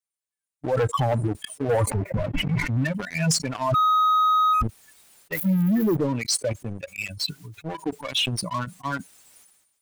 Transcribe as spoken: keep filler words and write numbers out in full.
what are called rhetorical questions. You never ask an audience that you really don't expect them to answer. Rhetorical questions aren't aren't